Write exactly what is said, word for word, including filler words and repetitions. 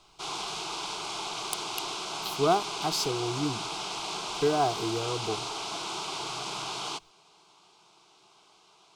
Fua ahyɛ wɔn anom bere a awia rebɔ.